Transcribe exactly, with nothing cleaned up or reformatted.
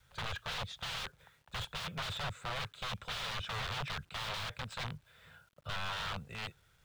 to this great start. Despite missing four key players who are injured, Cam Atkinson uh, it,